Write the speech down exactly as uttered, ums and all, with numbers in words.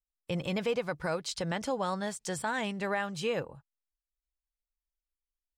an innovative approach to mental wellness designed around you.